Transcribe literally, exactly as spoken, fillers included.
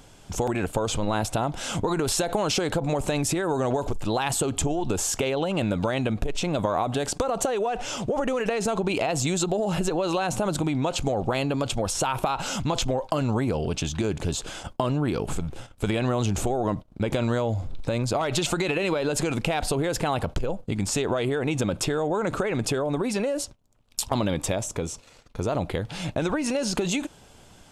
before we did the first one last time. We're going to do a second one. I'll show you a couple more things here. We're going to work with the lasso tool, the scaling, and the random pitching of our objects. But I'll tell you what, what we're doing today is not going to be as usable as it was last time. It's going to be much more random, much more sci-fi, much more Unreal, which is good because Unreal. For, for the Unreal Engine four, we're going to make Unreal things. All right, just forget it. Anyway, let's go to the capsule here. It's kind of like a pill. You can see it right here. It needs a material. We're going to create a material, and the reason is, I'm going to test because because I don't care. And the reason is because you...